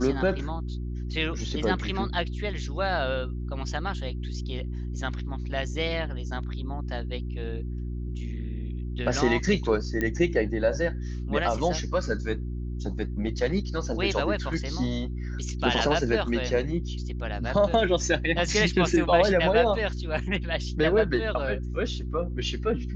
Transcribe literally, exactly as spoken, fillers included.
l'ancienne imprimante. Les imprimantes actuelles, je vois euh, comment ça marche avec tout ce qui est les imprimantes laser, les imprimantes avec euh, du de bah, c'est électrique quoi, c'est électrique avec des lasers. Voilà, mais avant, je sais pas, ça devait être ça devait être mécanique, non? Ça devait oui, être bah ouais, des trucs qui... Mais c'est pas la vapeur, ça devait être mécanique. C'est pas la vapeur. Non, j'en sais rien. Parce que là, je pensais aux machines à vapeur, tu vois, les machines à vapeur. Ouais, je sais pas, mais je sais pas du tout.